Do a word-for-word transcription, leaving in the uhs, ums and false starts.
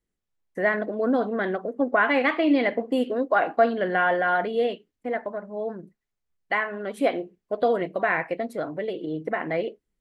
Thực ra nó cũng muốn nộp nhưng mà nó cũng không quá gay gắt ấy, nên là công ty cũng gọi coi như là lờ lờ đi ấy. Thế là có một hôm đang nói chuyện có tôi này, có bà kế toán trưởng với lại cái bạn đấy,